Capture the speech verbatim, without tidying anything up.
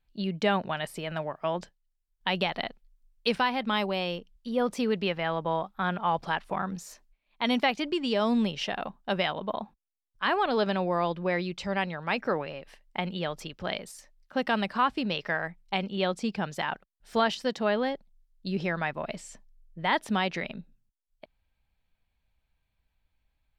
you don't want to see in the world. I get it. If I had my way, E L T would be available on all platforms. And in fact, it'd be the only show available. I want to live in a world where you turn on your microwave and E L T plays. Click on the coffee maker and E L T comes out. Flush the toilet, you hear my voice. That's my dream.